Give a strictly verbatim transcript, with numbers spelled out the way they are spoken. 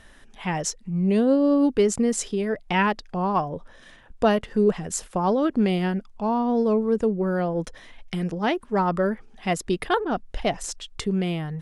has no business here at all, but who has followed man all over the world and, like Robber, has become a pest to man.